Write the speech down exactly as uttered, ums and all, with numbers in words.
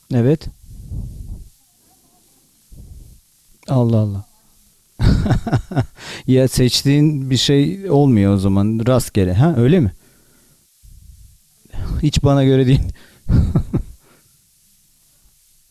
Evet. Allah Allah. Ya seçtiğin bir şey olmuyor o zaman rastgele ha öyle mi? Hiç bana göre değil.